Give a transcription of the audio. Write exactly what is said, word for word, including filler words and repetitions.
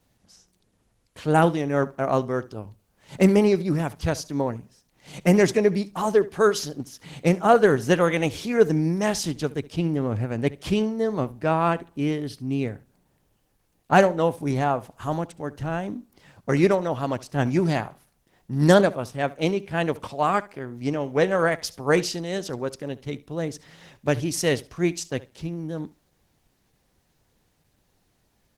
Claudia and Alberto. And many of you have testimonies. And there's going to be other persons and others that are going to hear the message of the kingdom of heaven. The kingdom of God is near. I don't know if we have how much more time, or you don't know how much time you have. None of us have any kind of clock or, you know, when our expiration is or what's going to take place. But he says, preach the kingdom